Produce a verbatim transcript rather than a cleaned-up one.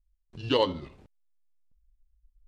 يلا